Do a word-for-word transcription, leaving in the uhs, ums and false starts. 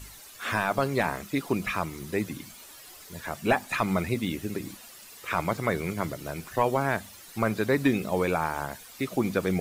หาบางอย่างที่คุณทำได้ดีนะครับและทำมันให้ดีขึ้นไปอีกถามว่าทำไมถึงต้องทำแบบนั้นเพราะว่ามันจะได้ดึงเอาเวลาที่คุณจะไปโม